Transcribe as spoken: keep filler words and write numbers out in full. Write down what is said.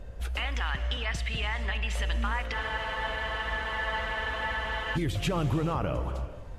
And on E S P N ninety-seven point five. Here's John Granato.